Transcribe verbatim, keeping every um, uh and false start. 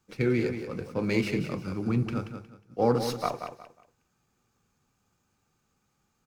criteria for the formation of a winter waterspout.